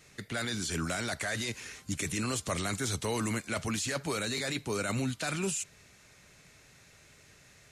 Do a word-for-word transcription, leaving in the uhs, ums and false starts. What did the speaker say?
planes de celular en la calle y que tiene unos parlantes a todo volumen, ¿la policía podrá llegar y podrá multarlos?